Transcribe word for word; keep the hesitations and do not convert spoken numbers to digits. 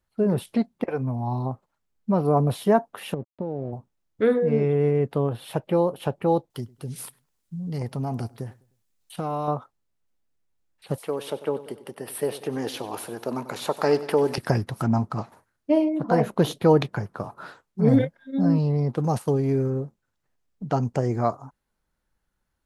そういうの仕切ってるのは、まずあの市役所と、うん。えーと、社協、社協って言って、えーと、なんだっけ、社、社協、社協って言ってて、正式名称忘れた、なんか社会協議会とかなんか、えー、社会はい。福祉協議会か。うん。ね、えーと、まあそういう団体が